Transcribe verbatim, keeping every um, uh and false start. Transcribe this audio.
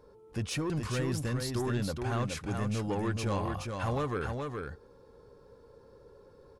The chosen prey is then stored in a pouch within the lower jaw. However, however,